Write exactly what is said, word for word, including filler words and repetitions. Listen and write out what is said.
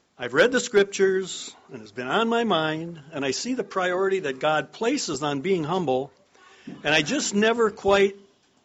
I've read the scriptures, and it's been on my mind, and I see the priority that God places on being humble, and I just never quite